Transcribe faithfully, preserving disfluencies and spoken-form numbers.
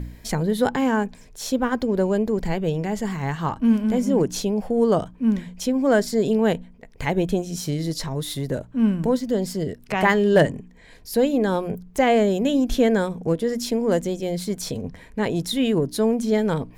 想着说哎呀七八度的温度台北应该是还好，嗯嗯嗯，但是我轻忽了，嗯，轻忽了是因为台北天气其实是潮湿的，嗯，波士顿是干冷，所以呢在那一天呢我就是轻忽了这件事情，那以至于我中间呢